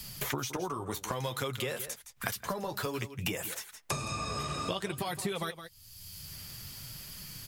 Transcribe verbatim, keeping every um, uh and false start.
First order with promo code GIFT. That's promo code GIFT. Welcome to part two of our